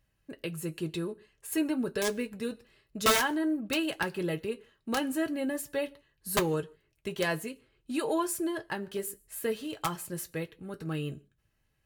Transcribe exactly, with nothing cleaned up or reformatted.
Executive سٕنٛدِ مُطٲبِق دِیُت جیانن بیٚیہ اکہِ لٹہِ منظر نِنس پٮ۪ٹھ زور تِکیازِ یہِ اوس نہٕ امہِ کِس صحیح آسنس پٮ۪ٹھ مطمعین۔